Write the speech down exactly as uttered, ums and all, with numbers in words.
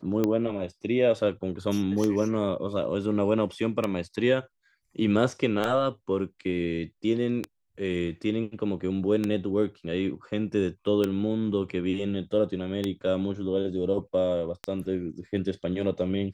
muy buena maestría, o sea, como que son Sí, muy sí, sí. buenos, o sea, es una buena opción para maestría y más que nada porque tienen, eh, tienen como que un buen networking, hay gente de todo el mundo que viene, toda Latinoamérica, muchos lugares de Europa, bastante gente española también.